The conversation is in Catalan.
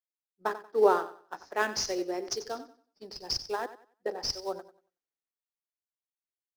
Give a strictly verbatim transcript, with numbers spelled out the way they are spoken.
Va actuar a França i Bèlgica fins l'esclat de la Segona.